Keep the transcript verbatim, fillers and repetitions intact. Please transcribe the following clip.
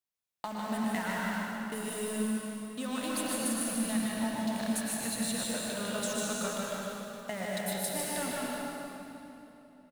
Om man er øh, i overensstemmelse med hinanden ordentligt. Jeg synes, jeg har hørt noget, der er super godt.